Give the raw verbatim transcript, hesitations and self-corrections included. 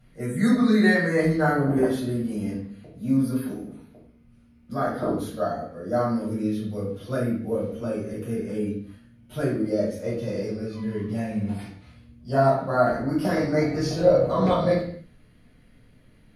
If you believe that man, he's not gonna do that shit again, use a fool. Like, comment, subscribe, bro. Y'all know who it is, your boy Playboy Play, aka Play Reacts, aka Legendary Game. Y'all, bro, we can't make this shit up. I'm not making